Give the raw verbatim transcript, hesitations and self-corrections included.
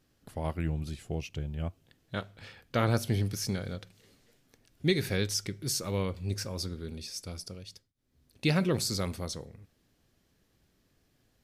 Aquarium sich vorstellen, ja. Ja, daran hat es mich ein bisschen erinnert. Mir gefällt es, ist aber nichts Außergewöhnliches, da hast du recht. Die Handlungszusammenfassung.